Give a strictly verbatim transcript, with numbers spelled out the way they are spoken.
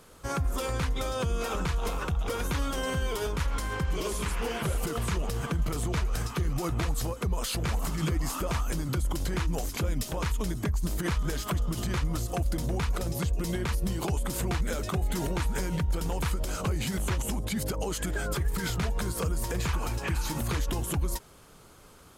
Perfektion in Person, Gameboy Bones war immer schon für die Ladies da in den Diskotheken, auf kleinen Parts und den Dexen fehlten. Er spricht mit jedem, ist auf dem Boot, kann sich benehmen, ist nie rausgeflogen. Er kauft die Hosen, er liebt ein Outfit, High Heels auch so tief der Ausschnitt, trägt viel Schmuck, ist alles echt Gold, bisschen frech, doch so ist